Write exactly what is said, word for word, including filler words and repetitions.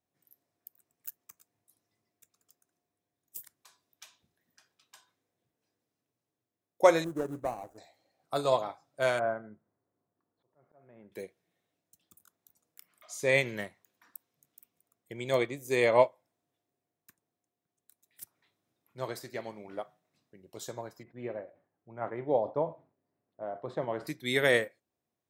Qual è l'idea di base? Allora, ehm, sostanzialmente, se n è minore di zero, non restituiamo nulla. Quindi possiamo restituire un array vuoto, eh, possiamo restituire